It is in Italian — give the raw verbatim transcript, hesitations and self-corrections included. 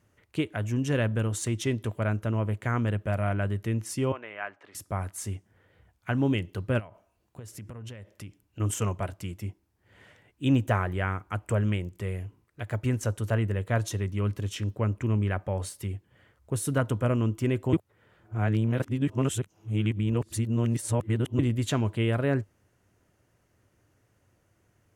che aggiungerebbero seicentoquarantanove camere per la detenzione e altri spazi. Al momento però questi progetti non sono partiti. In Italia attualmente la capienza totale delle carceri è di oltre cinquantunomila posti. Questo dato però non tiene conto diciamo che in realtà